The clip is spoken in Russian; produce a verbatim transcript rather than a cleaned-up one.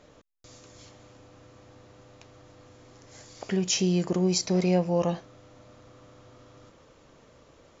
включи игру история вора